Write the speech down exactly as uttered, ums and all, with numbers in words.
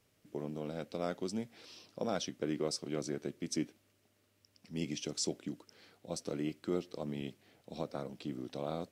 porondon lehet találkozni. A másik pedig az, hogy azért egy picit mégiscsak szokjuk azt a légkört, ami a határon kívül található.